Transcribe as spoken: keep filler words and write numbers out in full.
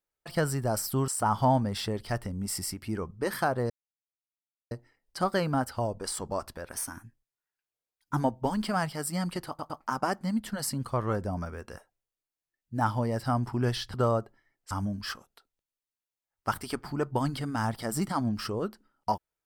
مرکزی دستور سهام شرکت میسیسیپی رو بخره تا قیمت‌ها به ثبات برسن. اما بانک مرکزی هم که تا ابد نمیتونست این کار رو ادامه بده. نهایتاً پولش داد، تموم شد. وقتی که پول بانک مرکزی تموم شد،